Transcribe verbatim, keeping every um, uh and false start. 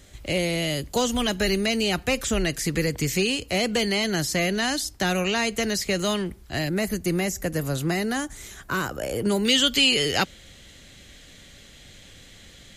ε, κόσμο να περιμένει απ' έξω να εξυπηρετηθεί. Έμπαινε ένας-ένας, τα ρολά ήταν σχεδόν ε, μέχρι τη μέση κατεβασμένα. Α, ε, νομίζω ότι...